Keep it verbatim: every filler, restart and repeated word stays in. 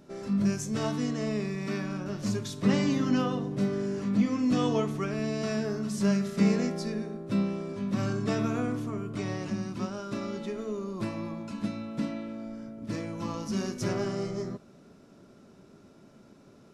There's nothing else to explain, you know. You know we're friends, I feel it too. I'll never forget about you. There was a time